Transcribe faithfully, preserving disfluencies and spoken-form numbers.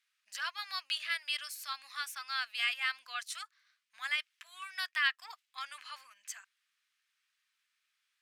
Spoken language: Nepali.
जब म बिहान मेरो समूहसँग व्यायाम गर्छु मलाई पूर्णताको अनुभव हुन्छ।